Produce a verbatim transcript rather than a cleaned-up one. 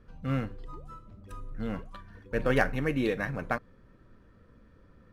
อืมอืมเป็นตัวอย่างที่ไม่ดีเลยนะเหมือนตั้ง